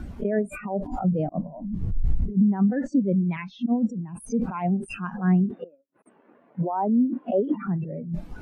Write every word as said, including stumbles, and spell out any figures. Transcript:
there is help available. The number to the National Domestic Violence Hotline is one eight hundred